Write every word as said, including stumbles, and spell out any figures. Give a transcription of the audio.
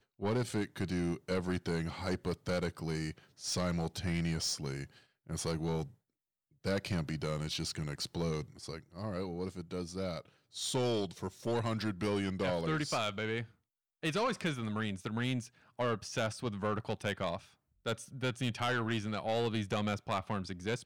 What if it could do everything hypothetically simultaneously? And it's like, well, that can't be done. It's just going to explode. It's like, all right, well, what if it does that? Sold for four hundred billion dollars. F thirty-five, baby. It's always because of the Marines. The Marines are obsessed with vertical takeoff. That's that's the entire reason that all of these dumbass platforms exist.